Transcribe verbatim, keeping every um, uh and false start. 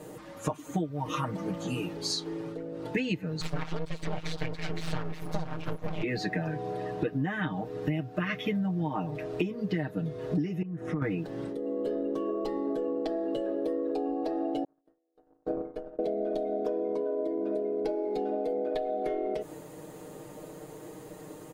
for four hundred years. Beavers years ago, but now they're back in the wild, in Devon, living free.